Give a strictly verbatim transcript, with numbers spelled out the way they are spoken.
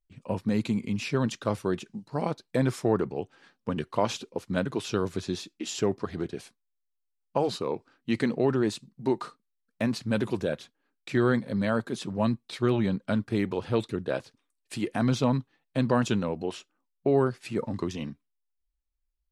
of making insurance coverage broad and affordable when the cost of medical services is so prohibitive. Also, you can order his book, End Medical Debt, Curing America's one trillion Unpayable Healthcare Debt, via Amazon and Barnes and Nobles or via Oncozine.